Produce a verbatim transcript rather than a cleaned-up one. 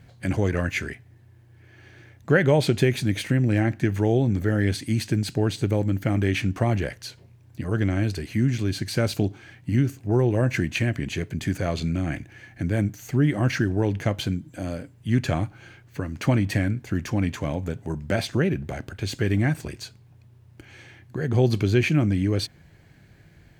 and Hoyt Archery. Greg also takes an extremely active role in the various Easton Sports Development Foundation projects. He organized a hugely successful Youth World Archery Championship in two thousand nine, and then three Archery World Cups in uh, Utah from twenty ten through twenty twelve that were best rated by participating athletes. Greg holds a position on the U S